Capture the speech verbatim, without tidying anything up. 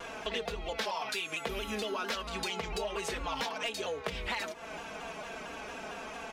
They blew apart, baby girl, you know I love you and you always in my heart. Hey yo, have